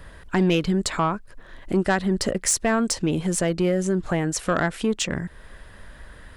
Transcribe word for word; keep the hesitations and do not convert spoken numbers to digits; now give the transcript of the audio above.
I made him talk and got him to expound to me his ideas and plans for our future.